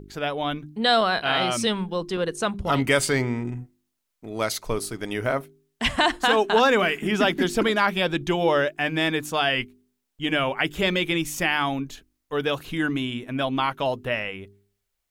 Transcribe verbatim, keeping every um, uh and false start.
to that one. No, I, um, I assume we'll do it at some point. I'm guessing less closely than you have. So, well, anyway, he's like, there's somebody knocking at the door, and then it's like, you know, I can't make any sound or they'll hear me and they'll knock all day.